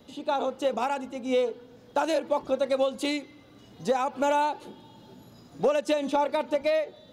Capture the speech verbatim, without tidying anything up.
শিকার হচ্ছে ভাড়া দিতে গিয়ে। তাদের পক্ষ থেকে বলছি যে আপনারা বলেছেন সরকার থেকে